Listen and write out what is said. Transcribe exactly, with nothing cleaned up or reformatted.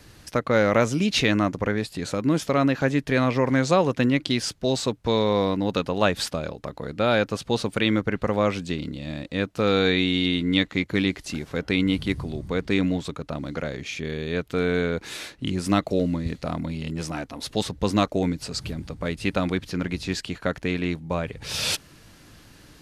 Такое различие надо провести. С одной стороны, ходить в тренажерный зал — это некий способ, ну вот это лайфстайл такой, да, это способ времяпрепровождения, это и некий коллектив, это и некий клуб, это и музыка там играющая, это и знакомые там, и, я не знаю, там способ познакомиться с кем-то, пойти там выпить энергетических коктейлей в баре.